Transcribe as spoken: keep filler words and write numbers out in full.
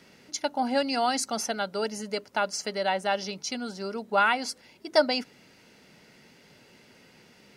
com reuniões com senadores e deputados federais argentinos e uruguaios e também